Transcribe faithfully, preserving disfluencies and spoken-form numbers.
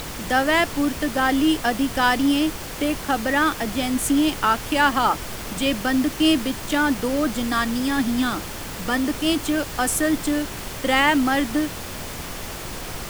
दवै पुर्तगाली अधिकारियें ते खबरां अजैंसियें आखेआ हा जे बंधकें बिच्चां दो जनानियां हियां। बंधकें च असल च त्रै मर्द